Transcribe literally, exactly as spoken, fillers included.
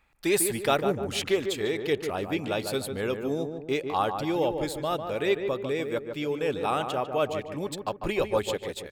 તે સ્વીકારવું મુશ્કેલ છે કે ડ્રાઇવિંગ લાયસન્સ મેળવવું એ આરટીઓ ઓફિસમાં દરેક પગલે વ્યક્તિઓને લાંચ આપવા જેટલું જ અપ્રિય હોઈ શકે છે.